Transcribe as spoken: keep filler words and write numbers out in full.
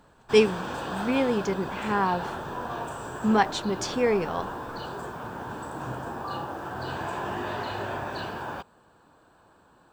They really didn't have much material.